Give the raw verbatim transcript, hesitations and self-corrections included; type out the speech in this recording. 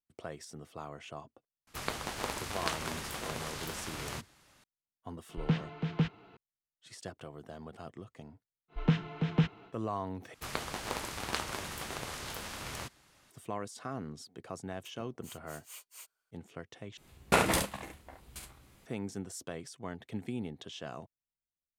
place in the flower shop. The vines growing over the ceiling, on the floor. She stepped over them without looking. The long thing. The florist's hands, because Nev showed them to her, in flirtation. Things in the space weren't convenient to Shell.